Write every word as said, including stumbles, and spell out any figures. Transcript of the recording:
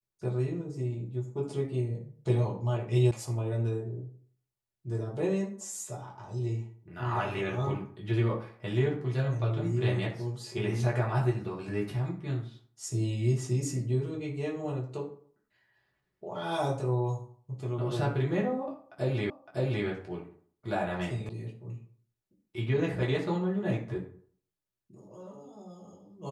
Terrible, sí, yo encuentro que. Pero más- ellos son más grandes del- de la Premier, sale. No, el No, Liverpool, yo digo, el Liverpool ya lo empató el en Premiers Liverpool, y le sí. saca más del doble de Champions. Sí, sí, sí. Yo creo que queda como en el top cuatro. No te lo O juro. sea, primero el Liverpool, Sí, claramente. Liverpool. Y yo dejaría segundo al United. No,